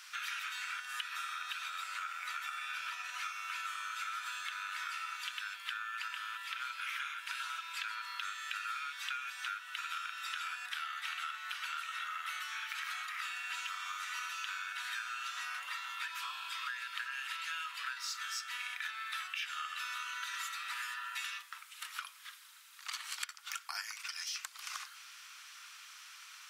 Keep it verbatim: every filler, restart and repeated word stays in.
Eigentlich